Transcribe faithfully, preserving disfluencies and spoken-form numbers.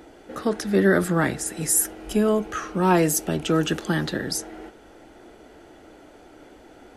Cultivator of rice, a skill prized by Georgia planters.